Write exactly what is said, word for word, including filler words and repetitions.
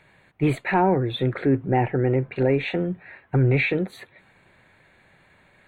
These powers include matter manipulation, omniscience,